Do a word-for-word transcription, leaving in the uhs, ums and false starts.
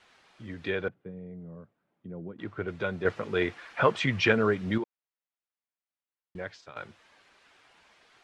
you did a thing, or you know what you could have done differently, helps you generate new next time.